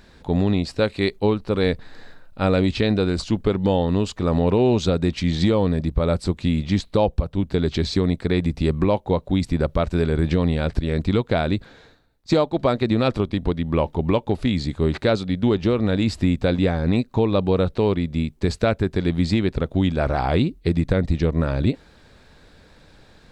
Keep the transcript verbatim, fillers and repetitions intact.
comunista, che oltre alla vicenda del super bonus, clamorosa decisione di Palazzo Chigi, stop a tutte le cessioni crediti e blocco acquisti da parte delle regioni e altri enti locali, si occupa anche di un altro tipo di blocco, blocco fisico, il caso di due giornalisti italiani, collaboratori di testate televisive tra cui la RAI e di tanti giornali,